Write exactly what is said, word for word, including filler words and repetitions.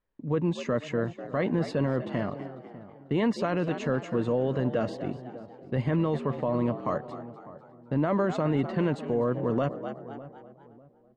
wooden structure right in the center of town. The inside of the church was old and dusty. The hymnals were falling apart. The numbers on the attendance board were left